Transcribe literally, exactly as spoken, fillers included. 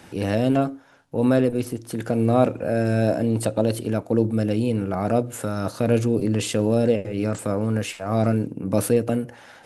إهانة. وما لبثت تلك النار آه، أن انتقلت إلى قلوب ملايين العرب، فخرجوا إلى الشوارع يرفعون شعارا بسيطا: